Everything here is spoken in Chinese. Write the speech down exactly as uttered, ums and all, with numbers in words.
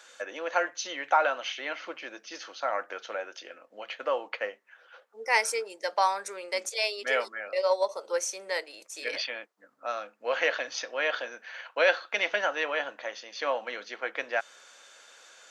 因为它是基于大量的实验数据的基础上而得出来的结论，我觉得 OK。很感谢你的帮助，你的建议真的给了我很多新的理解。行，嗯，我也很，我也很，我也跟你分享这些，我也很开心。希望我们有机会更加。